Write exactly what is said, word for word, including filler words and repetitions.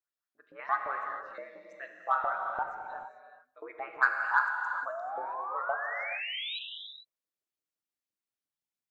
The piano is in tune, said Clara, passenger, but we may have to ask someone to move for us.